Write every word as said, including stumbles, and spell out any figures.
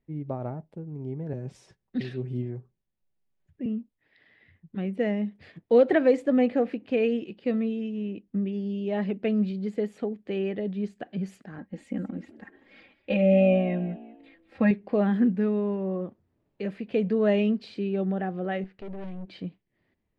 e barata, ninguém merece. Coisa horrível. Sim. Mas é. Outra vez também que eu fiquei, que eu me, me arrependi de ser solteira, de estar, estar, assim não está. É, foi quando eu fiquei doente, eu morava lá e fiquei doente.